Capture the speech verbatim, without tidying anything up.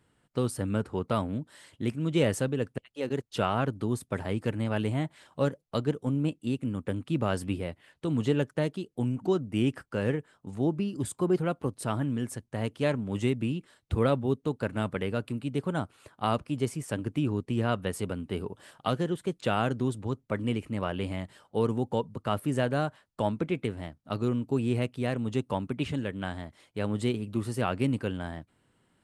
तो सहमत होता हूँ। लेकिन मुझे ऐसा भी लगता है कि अगर चार दोस्त पढ़ाई करने वाले हैं और अगर उनमें एक नौटंकीबाज भी है, तो मुझे लगता है कि उनको देखकर वो भी उसको भी थोड़ा प्रोत्साहन मिल सकता है कि यार मुझे भी थोड़ा बहुत तो करना पड़ेगा। क्योंकि देखो ना, आपकी जैसी संगति होती है आप वैसे बनते हो। अगर उसके चार दोस्त बहुत पढ़ने लिखने वाले हैं और वो काफ़ी ज़्यादा कॉम्पिटिटिव हैं, अगर उनको ये है कि यार मुझे कंपटीशन लड़ना है या मुझे एक दूसरे से आगे निकलना है,